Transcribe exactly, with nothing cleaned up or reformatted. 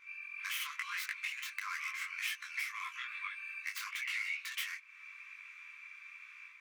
Someplace computer guided from mission control. It's up to Kenny to check.